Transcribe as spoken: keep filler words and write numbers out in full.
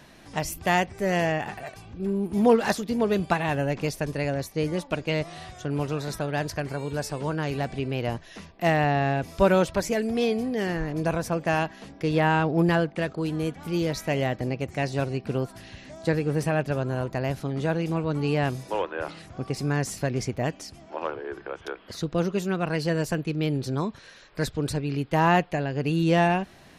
ha estat eh, molt, ha sortit molt ben parada d'aquesta entrega d'estrelles, perquè són molts els restaurants que han rebut la segona i la primera. Eh, però especialment eh, hem de ressaltar que hi ha un altre cuiner triestellat, en aquest cas Jordi Cruz. Jordi Cruz està a l'altra banda del telèfon. Jordi, molt bon dia. Molt bon dia. Moltíssimes felicitats. Molt agraït, gràcies. Suposo que és una barreja de sentiments, no? Responsabilitat, alegria,